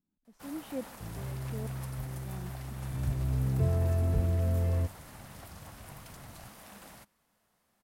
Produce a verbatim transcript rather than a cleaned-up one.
As soon as you feel